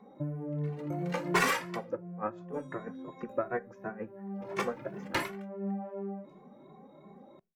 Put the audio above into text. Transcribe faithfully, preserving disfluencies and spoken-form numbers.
of the Pashtun tribes of the Barakzai instrumentalist.